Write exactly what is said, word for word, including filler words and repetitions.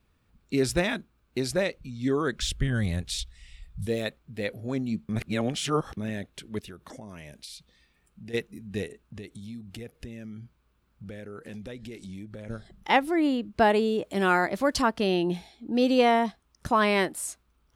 Is that is that your experience that that when you you know interact with your clients that that that you get them better and they get you better? Everybody in our, if we're talking media, clients,